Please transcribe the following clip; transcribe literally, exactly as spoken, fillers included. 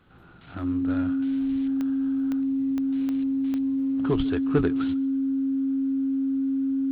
And uh, of course the acrylics